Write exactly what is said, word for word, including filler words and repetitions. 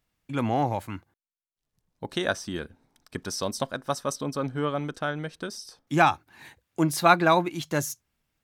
Reglement hoffen. Okay, Asil. Gibt es sonst noch etwas, was du unseren Hörern mitteilen möchtest? Ja, und zwar glaube ich, dass